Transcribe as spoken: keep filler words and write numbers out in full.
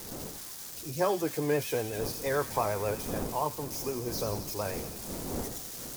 He held a commission as air pilot and often flew his own plane.